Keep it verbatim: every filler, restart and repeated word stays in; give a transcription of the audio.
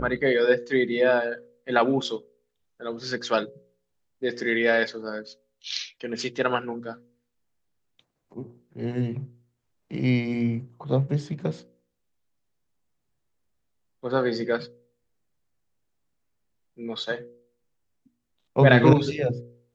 marica, yo destruiría el abuso, el abuso sexual. Destruiría eso, ¿sabes? Que no existiera más nunca. Eh, y cosas físicas. Cosas físicas, no sé. O qué Veracruz. conocerías.